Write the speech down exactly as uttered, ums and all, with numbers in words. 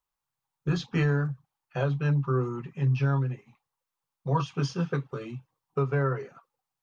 This beer has been brewed in Germany, more specifically Bavaria.